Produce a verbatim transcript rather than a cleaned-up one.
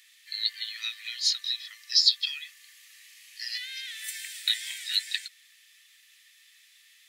You have learned something from this tutorial, and I hope that the